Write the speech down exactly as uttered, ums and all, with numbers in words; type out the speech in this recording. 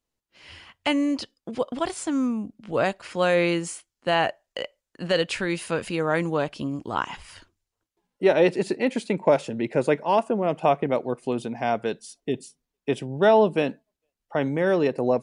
And w- what are some workflows that that are true for, for your own working life? Yeah, it's it's an interesting question because like often when I'm talking about workflows and habits, it's it's relevant primarily at the level